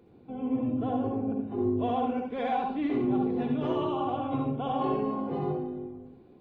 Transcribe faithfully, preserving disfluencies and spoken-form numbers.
Porque así, así se canta.